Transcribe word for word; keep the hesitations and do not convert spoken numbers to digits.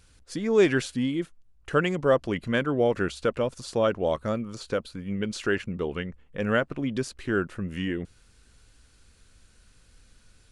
See you later, Steve. Turning abruptly, Commander Walters stepped off the slidewalk onto the steps of the administration building and rapidly disappeared from view.